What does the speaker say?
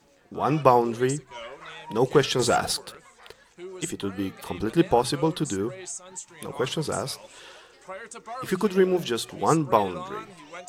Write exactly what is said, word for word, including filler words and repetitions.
one boundary, no questions asked. If it would be completely possible to do, no questions asked, if you could remove just one boundary,